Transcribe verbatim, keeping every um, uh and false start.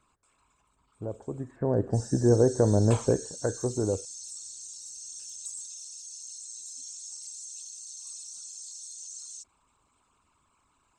La production est considérée comme un échec à cause de la